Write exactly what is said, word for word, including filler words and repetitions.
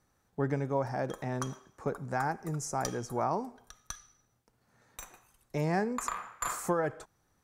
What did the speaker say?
we're going to go ahead and put that inside as well. And for a